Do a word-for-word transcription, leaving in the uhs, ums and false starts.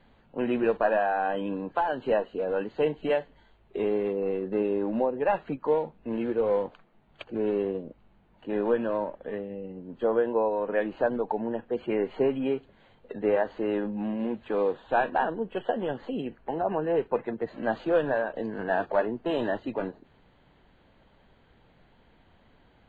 un libro para infancias y adolescencias, eh, de humor gráfico, un libro que, que bueno, eh, yo vengo realizando como una especie de serie de hace muchos años, ah, muchos años, sí, pongámosle, porque empezó, nació en la, en la cuarentena, así, cuando